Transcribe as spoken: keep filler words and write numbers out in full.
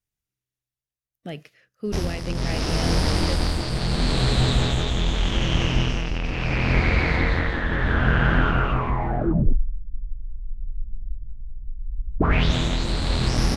Like, who do I think I am?